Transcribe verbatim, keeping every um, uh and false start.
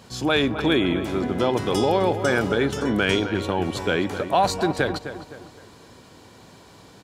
Slade Cleaves has developed a loyal fan base from Maine, his home state, to Austin, Texas.